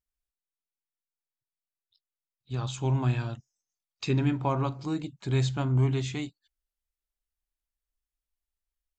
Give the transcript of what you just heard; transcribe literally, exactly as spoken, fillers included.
Ya sorma ya. Tenimin parlaklığı gitti resmen böyle şey.